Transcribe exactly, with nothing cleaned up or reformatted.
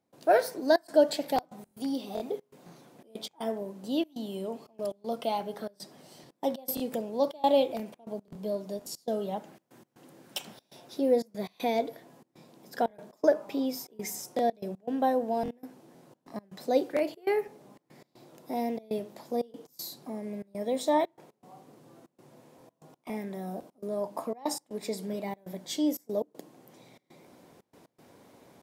First, let's go check out the head, which I will give you. We'll look at because I guess you can look at it and probably build it. So yeah, here is the head. It's got a clip piece, a stud, a one by one um, plate right here, and a plate um, on the other side, and a little crest which is made out of a cheese slope.